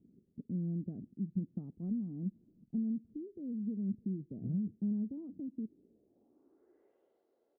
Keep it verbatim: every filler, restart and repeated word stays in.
and uh, you can shop online. And then Tuesday is Giving Tuesday, right. And I don't think you